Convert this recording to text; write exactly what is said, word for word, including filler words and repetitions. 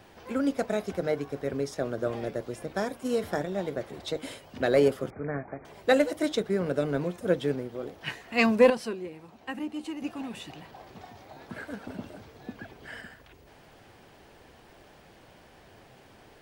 L'unica pratica medica permessa a una donna da queste parti è fare la levatrice. Ma lei è fortunata. La levatrice qui è una donna molto ragionevole. È un vero sollievo. Avrei piacere di conoscerla.